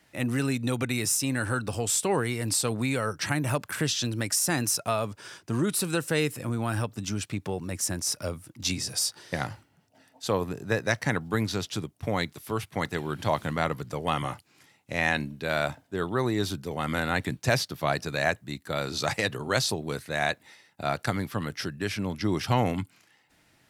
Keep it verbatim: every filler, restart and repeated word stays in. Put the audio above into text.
and really nobody has seen or heard the whole story. And so we are trying to help Christians make sense of the roots of their faith, and we want to help the Jewish people make sense of Jesus. Yeah. So th- that that kind of brings us to the point, the first point that we were talking about, of a dilemma. And uh, there really is a dilemma, and I can testify to that because I had to wrestle with that uh, coming from a traditional Jewish home.